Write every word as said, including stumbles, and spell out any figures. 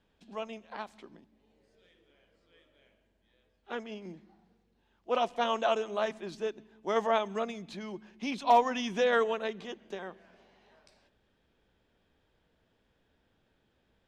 running after me. I mean, what I found out in life is that wherever I'm running to, he's already there when I get there.